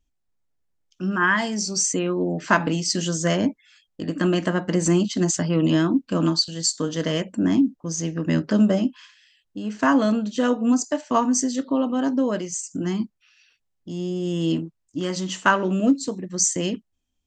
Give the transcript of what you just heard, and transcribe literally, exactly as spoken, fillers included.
Mas o seu Fabrício José, ele também estava presente nessa reunião, que é o nosso gestor direto, né? Inclusive o meu também, e falando de algumas performances de colaboradores, né? E, e a gente falou muito sobre você,